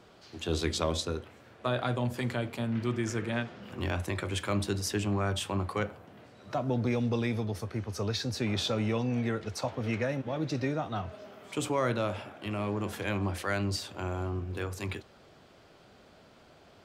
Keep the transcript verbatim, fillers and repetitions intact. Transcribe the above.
I'm just exhausted. I, I don't think I can do this again. And yeah, I think I've just come to a decision where I just want to quit. That will be unbelievable for people to listen to. You're so young, you're at the top of your game. Why would you do that now? Just worried that, you know, I wouldn't fit in with my friends. Um, they'll think it